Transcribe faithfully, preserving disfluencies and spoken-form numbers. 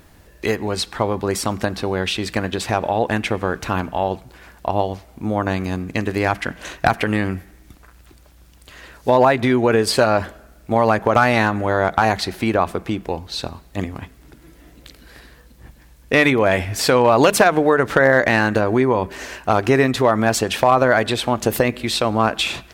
it was probably something to where she's going to just have all introvert time all all morning and into the after, afternoon. While I do what is uh, more like what I am, where I actually feed off of people. So anyway. Anyway, so uh, let's have a word of prayer, and uh, we will uh, get into our message. Father, I just want to thank you so much